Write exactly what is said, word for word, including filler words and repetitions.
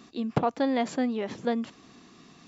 important lesson you have learned